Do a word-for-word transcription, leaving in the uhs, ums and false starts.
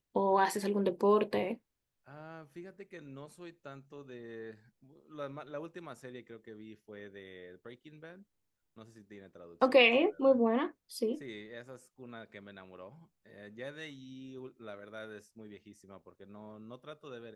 ¿O haces algún deporte? Ah, fíjate que no soy tanto de... La, ma- la última serie creo que vi fue de Breaking Bad. No sé si tiene Ok, traducción esa, muy ¿verdad? buena, sí. Sí, esa es una que me enamoró. Eh, ya de ahí, u- la verdad es muy viejísima porque no, no trato de ver